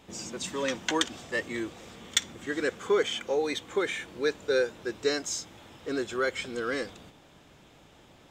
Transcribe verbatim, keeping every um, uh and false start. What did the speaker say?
That's really important that you, if you're going to push, always push with the, the dents in the direction they're in.